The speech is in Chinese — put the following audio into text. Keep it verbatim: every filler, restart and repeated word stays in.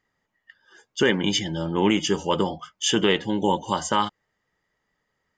最明显的奴隶制活动是对通过夸萨